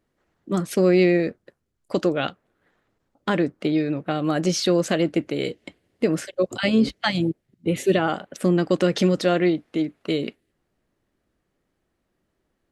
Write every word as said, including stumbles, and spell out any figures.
まあそういうことがあるっていうのが、まあ実証されてて、でもそれをアインシュタインですら、そんなことは気持ち悪いって言って、